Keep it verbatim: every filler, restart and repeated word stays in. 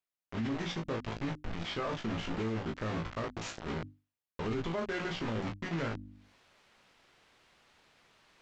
אני מגיש את התוכנית פגישה שמשודרת בכאן אחת עשרה, אבל לטובת אלה שמרגישים להם